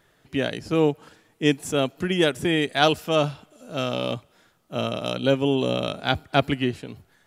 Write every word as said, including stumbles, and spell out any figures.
A P I. So it's uh, pretty, I'd say, alpha uh, uh, level uh, ap application.